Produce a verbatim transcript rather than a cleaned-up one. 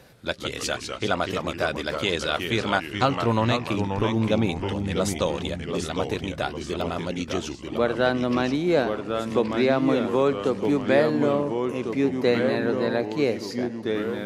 La Chiesa e la maternità della Chiesa, afferma, altro non è che il prolungamento nella storia della maternità della mamma di Gesù. Guardando Maria scopriamo il volto più bello e più tenero della Chiesa.